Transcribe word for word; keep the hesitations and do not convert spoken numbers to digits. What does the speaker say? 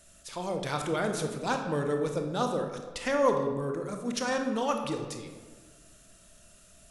It's hard to have to answer for that murder with another, a terrible murder of which I am not guilty.